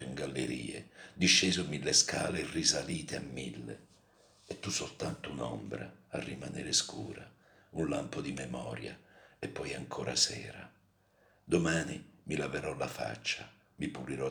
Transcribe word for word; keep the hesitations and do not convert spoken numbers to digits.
in gallerie, disceso mille scale e risalite a mille, e tu soltanto un'ombra a rimanere scura, un lampo di memoria, e poi ancora sera. Domani mi laverò la faccia, mi pulirò